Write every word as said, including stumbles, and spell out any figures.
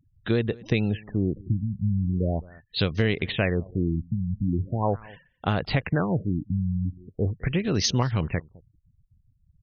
good things to uh, so very excited to see how uh, technology, particularly smart home tech,